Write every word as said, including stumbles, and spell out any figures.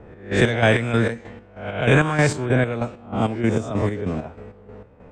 ചില കാര്യങ്ങളുടെ കഠിനമായ സൂചനകൾ നമുക്ക് വീട്ടിൽ സംഭവിക്കുന്നുണ്ട്.